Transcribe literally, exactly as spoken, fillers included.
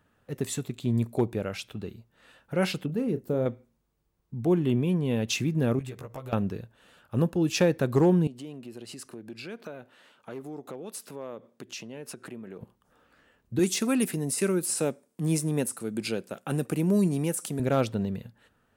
это все-таки не копия Russia Today. Russia Today – это более-менее очевидное орудие пропаганды. Оно получает огромные деньги из российского бюджета, а его руководство подчиняется Кремлю. Deutsche Welle финансируется не из немецкого бюджета, а напрямую немецкими гражданами.